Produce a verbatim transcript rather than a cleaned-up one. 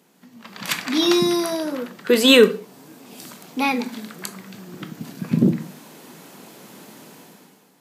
You. Who's you? Nana.